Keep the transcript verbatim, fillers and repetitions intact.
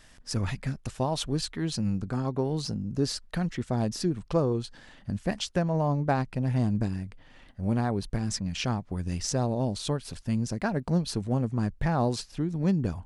So I got the false whiskers and the goggles and this countrified suit of clothes and fetched them along back in a handbag. And when I was passing a shop where they sell all sorts of things, I got a glimpse of one of my pals through the window.